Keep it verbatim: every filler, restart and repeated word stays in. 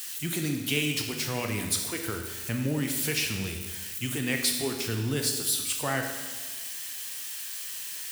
You can engage with your audience quicker and more efficiently. You can export your list of subscribers